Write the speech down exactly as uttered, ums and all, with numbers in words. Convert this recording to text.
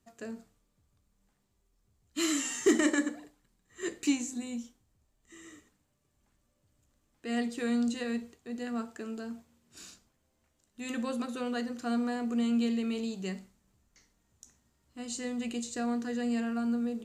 Pislik. Belki önce ödev hakkında. Düğünü bozmak zorundaydım. Tanımayan bunu engellemeliydi. Her şeyden önce geçici avantajdan yararlandım ve